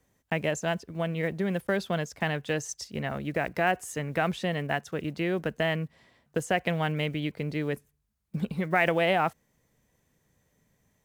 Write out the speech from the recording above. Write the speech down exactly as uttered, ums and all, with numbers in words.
I guess that's when you're doing the first one, it's kind of just, you know, you got guts and gumption and that's what you do. But then the second one, maybe you can do with right away off